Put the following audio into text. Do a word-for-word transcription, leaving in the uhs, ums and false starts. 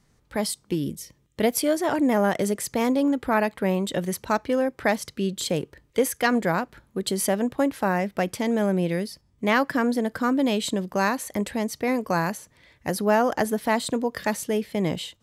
Pressed beads. Preziosa Ornella is expanding the product range of this popular pressed bead shape. This gumdrop, which is seven point five by ten millimeters, now comes in a combination of glass and transparent glass, as well as the fashionable crassele finish.